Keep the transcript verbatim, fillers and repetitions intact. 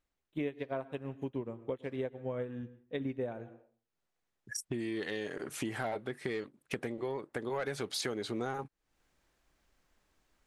quieres llegar a hacer en un futuro? ¿Cuál sería como el, el ideal? Sí, eh, fíjate que, que tengo, tengo varias opciones. Una